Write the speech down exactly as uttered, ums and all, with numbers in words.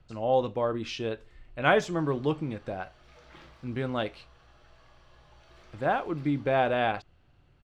and all the Barbie shit. And I just remember looking at that and being like, that would be badass.